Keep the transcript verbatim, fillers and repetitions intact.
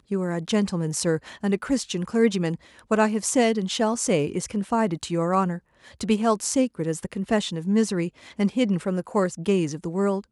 You are a gentleman, sir, and a Christian clergyman. What I have said and shall say is confided to your honour, to be held sacred as the confession of misery, and hidden from the coarse gaze of the world.